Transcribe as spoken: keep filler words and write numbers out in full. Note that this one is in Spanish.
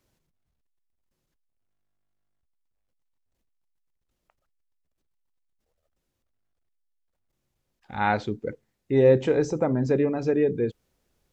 Ah, súper. Y de hecho, esta también sería una serie de